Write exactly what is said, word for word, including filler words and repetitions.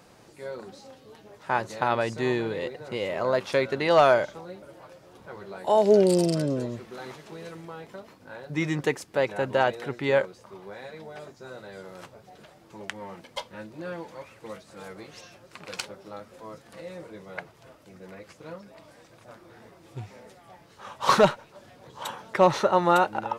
That's how I do it. Yeah, let's shake the dealer. Oh! Didn't expect that, Croupier. Very well done, everyone. Who won? And now, of course, I wish best of luck for everyone in the next round. Come on, man.